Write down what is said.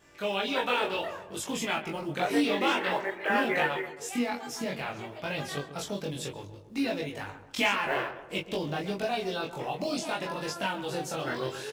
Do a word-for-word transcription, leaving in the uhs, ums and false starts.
Io vado, scusi un attimo Luca, io vado, Luca, stia, stia calmo, Parenzo, ascoltami un secondo, di la verità, chiara e tonda agli operai dell'Alcoa, voi state protestando senza lavoro,